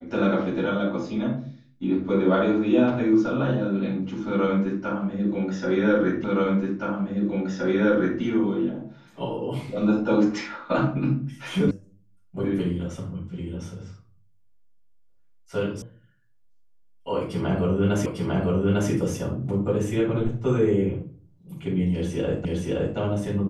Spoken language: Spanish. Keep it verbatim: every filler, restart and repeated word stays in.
Está la cafetera en la cocina y después de varios días de usarla ya el enchufe de repente estaba medio como que se había derretido, de repente estaba medio como que se había derretido, güey, ya. Oh, ¿Qué onda esta cuestión? muy Sí. peligroso, muy peligroso eso. Sobre- oh, es que me acordé de una, si- que me acordé de una situación muy parecida con esto de que en mi universidad, universidad estaban haciendo